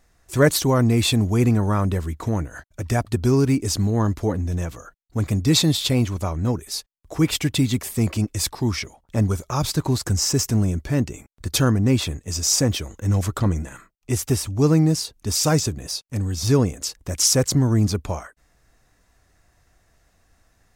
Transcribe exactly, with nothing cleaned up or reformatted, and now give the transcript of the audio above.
Threats to our nation waiting around every corner. Adaptability is more important than ever. When conditions change without notice, quick strategic thinking is crucial. And with obstacles consistently impending, determination is essential in overcoming them. It's this willingness, decisiveness, and resilience that sets Marines apart.